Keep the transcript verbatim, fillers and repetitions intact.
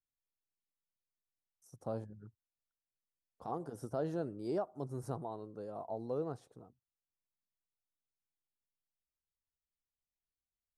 Stajyer. Kanka stajyer niye yapmadın zamanında ya? Allah'ın aşkına.